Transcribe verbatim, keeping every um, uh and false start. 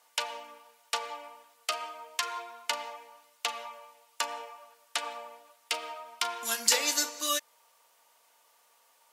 One day the boy